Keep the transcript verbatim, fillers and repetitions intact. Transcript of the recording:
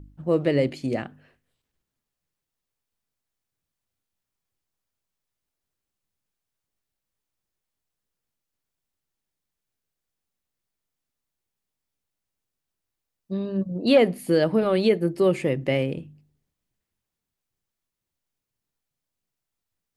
会被雷劈呀、嗯，叶子会用叶子做水杯。